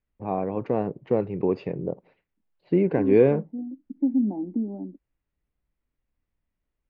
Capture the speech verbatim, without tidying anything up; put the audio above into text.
它，然后赚赚挺多钱的，所以感嗯，觉。我觉得这是门第问题。